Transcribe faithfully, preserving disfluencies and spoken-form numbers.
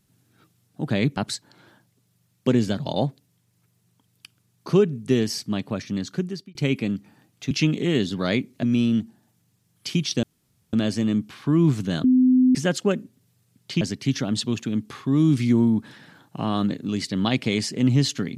Okay, perhaps. But is that all? Could this, my question is, could this be taken, teaching is, right? I mean, teach them as in improve them. Because that's what, te- as a teacher, I'm supposed to improve you, um, at least in my case, in history.